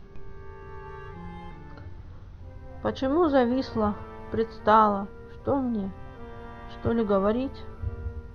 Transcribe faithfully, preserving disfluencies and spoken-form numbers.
Почему зависла, предстала? Что мне, что ли, говорить?